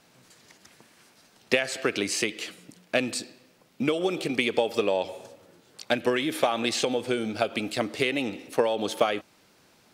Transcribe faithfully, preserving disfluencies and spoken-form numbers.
desperately sick, and no one can be above the law. And bereaved families, some of whom have been campaigning for almost five